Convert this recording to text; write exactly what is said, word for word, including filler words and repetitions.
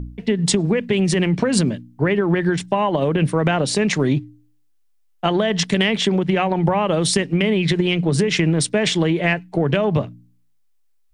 to whippings and imprisonment. Greater rigors followed, and for about a century, alleged connection with the Alumbrado sent many to the Inquisition, especially at Cordoba.